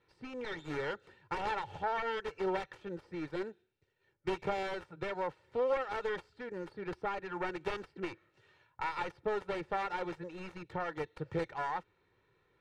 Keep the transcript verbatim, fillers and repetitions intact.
senior year, I had a hard election season because there were four other students who decided to run against me. I suppose they thought I was an easy target to pick off.